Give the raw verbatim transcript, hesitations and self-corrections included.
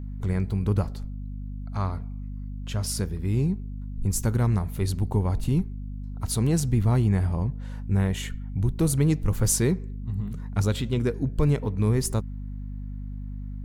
klientům dodat. A čas se vyvíjí, Instagram nám facebookovatí a co mě zbývá jiného, než buď to změnit profesi mm-hmm. a začít někde úplně od nuly stát